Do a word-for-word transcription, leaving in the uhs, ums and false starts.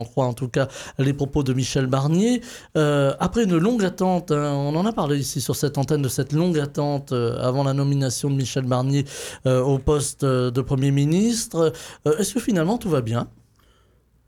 On croit en tout cas les propos de Michel Barnier. Euh, après une longue attente, hein, on en a parlé ici sur cette antenne de cette longue attente euh, avant la nomination de Michel Barnier euh, au poste euh, de Premier ministre, euh, est-ce que finalement tout va bien ?